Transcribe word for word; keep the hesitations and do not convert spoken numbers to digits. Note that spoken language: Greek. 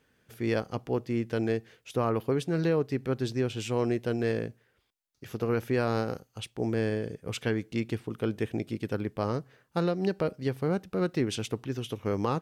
από ό,τι ήταν στο άλλο, χωρίς να λέω ότι οι πρώτες δύο σεζόν ήταν η φωτογραφία, ας πούμε, οσκαρική και full καλλιτεχνική κτλ. Αλλά μια διαφορά την παρατήρησα στο πλήθος των χρωμάτων,